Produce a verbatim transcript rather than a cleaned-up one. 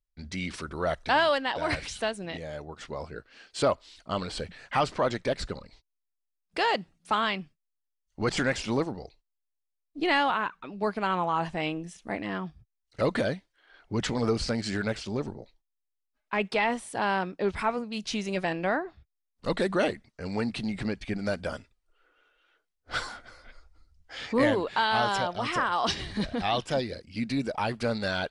and D for directing. Oh, and that, that works, doesn't it? Yeah, it works well here. So I'm going to say, how's Project X going? Good. Fine. What's your next deliverable? You know, I, I'm working on a lot of things right now. Okay. Which one of those things is your next deliverable? I guess um, it would probably be choosing a vendor. Okay, great. And when can you commit to getting that done? Ooh, uh, I'll t- I'll wow. T- I'll tell you, you do that. I've done that